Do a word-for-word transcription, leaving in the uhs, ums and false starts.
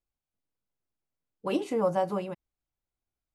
我一直有在做医美。